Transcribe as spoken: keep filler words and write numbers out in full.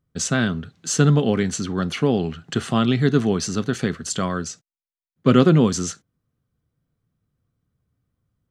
sound, cinema audiences were enthralled to finally hear the voices of their favourite stars. But other noises